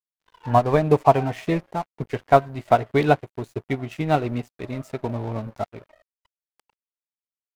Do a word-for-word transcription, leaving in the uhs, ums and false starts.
Ma dovendo fare una scelta, ho cercato di fare quella che fosse più vicina alle mie esperienze come volontario.